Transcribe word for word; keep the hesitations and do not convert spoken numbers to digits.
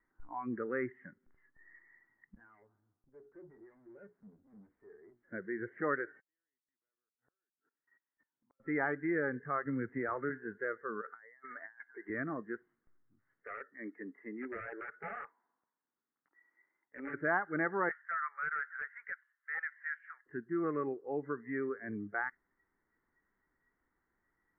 on Galatians. Now, this could be the only lesson in the series. That'd be the shortest. But the idea in talking with the elders is that for I am asked again, I'll just start and continue where I left off. And with that, whenever I start a letter, I think it's beneficial to do a little overview and back.